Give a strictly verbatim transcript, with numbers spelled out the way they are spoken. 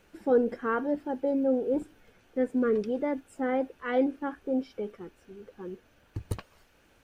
von Kabelverbindungen ist, dass man jederzeit einfach den Stecker ziehen kann.